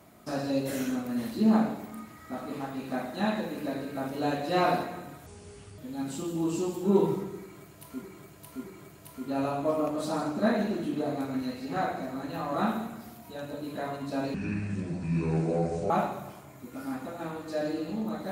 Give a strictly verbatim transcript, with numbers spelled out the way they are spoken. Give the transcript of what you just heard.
saja itu namanya jihad, tapi hakikatnya ketika kita belajar dengan sungguh-sungguh di dalam pondok pesantren itu juga namanya jihad. Karenanya orang yang ketika mencari ilmu di tengah-tengah mencari ilmu maka